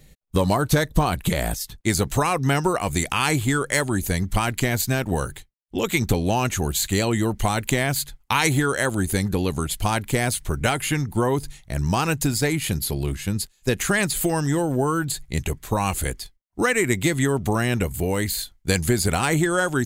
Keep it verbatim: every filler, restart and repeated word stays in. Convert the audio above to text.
The MarTech Podcast is a proud member of the I Hear Everything Podcast Network. Looking to launch or scale your podcast? I Hear Everything delivers podcast production, growth, and monetization solutions that transform your words into profit. Ready to give your brand a voice? Then visit I Hear Everything.